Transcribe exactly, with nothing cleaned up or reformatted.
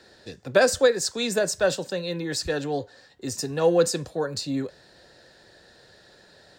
The best way to squeeze that special thing into your schedule is to know what's important to you.